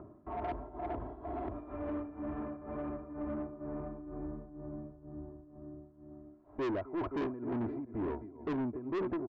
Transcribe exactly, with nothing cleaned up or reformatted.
El ajuste en el municipio. El intendente